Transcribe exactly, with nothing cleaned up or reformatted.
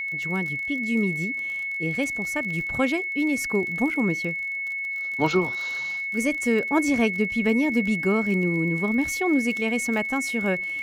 adjoint du Pic du Midi et responsable du projet UNESCO. Bonjour monsieur. Bonjour. Vous êtes en direct depuis Bagnères de Bigorre et nous, nous vous remercions de nous éclairer ce matin sur